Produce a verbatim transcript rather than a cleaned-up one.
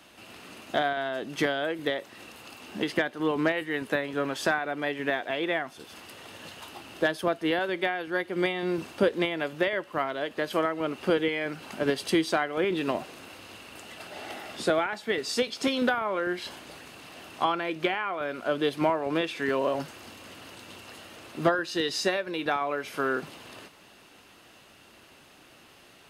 uh, jug that it's got the little measuring things on the side. I measured out eight ounces. That's what the other guys recommend putting in of their product. That's what I'm going to put in of this two cycle engine oil. So I spent sixteen dollars on a gallon of this Marvel Mystery Oil versus seventy dollars for